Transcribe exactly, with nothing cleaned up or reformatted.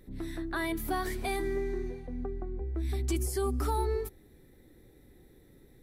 Einfach in die Zukunft.